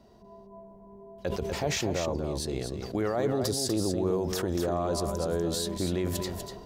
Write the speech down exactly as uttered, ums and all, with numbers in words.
At the Passchendaele Museum, we are able to see the world through the eyes of those who lived